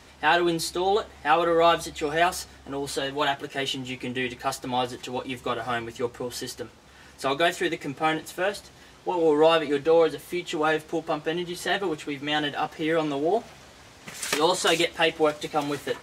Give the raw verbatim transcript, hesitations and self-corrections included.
how to install it, how it arrives at your house, and also what applications you can do to customize it to what you've got at home with your pool system. So I'll go through the components first. What will arrive at your door is a FutureWave pool pump energy saver, which we've mounted up here on the wall. You also get paperwork to come with it.